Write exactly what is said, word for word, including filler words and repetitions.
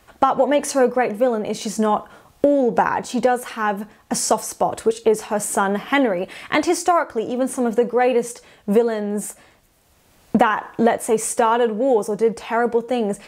But what makes her a great villain is she's not all bad. She does have a soft spot, which is her son Henry. And historically, even some of the greatest villains that, let's say, started wars or did terrible things,